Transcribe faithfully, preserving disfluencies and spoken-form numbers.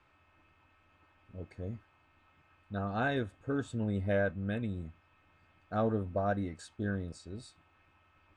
Okay. Now, I have personally had many out-of-body experiences.